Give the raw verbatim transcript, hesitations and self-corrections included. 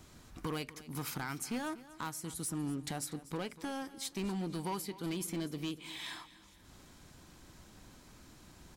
проект във Франция. Аз също съм част от проекта. Ще имам удоволствието наистина да ви